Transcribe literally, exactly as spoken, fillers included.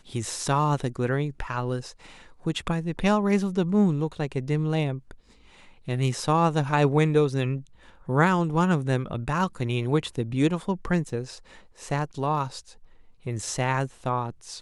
He saw the glittering palace, which by the pale rays of the moon looked like a dim lamp. And he saw the high windows, and round one of them a balcony in which the beautiful princess sat lost in sad thoughts.